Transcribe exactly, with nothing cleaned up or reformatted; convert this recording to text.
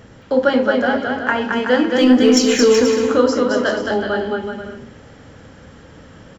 Open inverted. I didn't think this through. Close inverted. Open.